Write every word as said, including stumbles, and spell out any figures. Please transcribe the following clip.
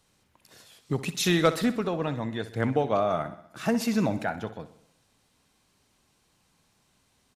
요키치가 트리플 더블한 경기에서 덴버가 한 시즌 넘게 안 졌거든.